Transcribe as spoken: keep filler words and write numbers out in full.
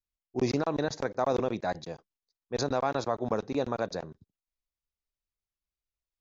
Originalment es tractava d'un habitatge; més endavant es va convertir en magatzem.